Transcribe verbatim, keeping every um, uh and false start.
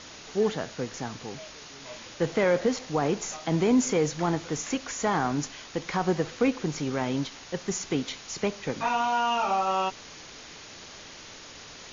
Water, for example. The therapist waits and then says one of the six sounds that cover the frequency range of the speech spectrum.